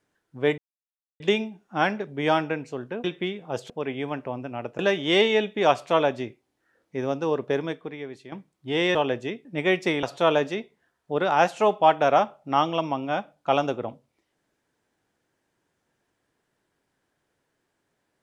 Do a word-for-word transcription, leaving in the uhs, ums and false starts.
Wedding and பியாண்டுன்னு சொல்லிட்டு ALP astro ஒரு event வந்து நடத்தல. ஏஎல்பி அஸ்ட்ராலஜி இது வந்து ஒரு பெருமைக்குரிய விஷயம். ஏஎல்பி நிகழ்ச்சி அஸ்ட்ராலஜி ஒரு ஆஸ்ட்ரோ பார்ட்னராக நாங்களும் அங்கே கலந்துக்கிறோம்.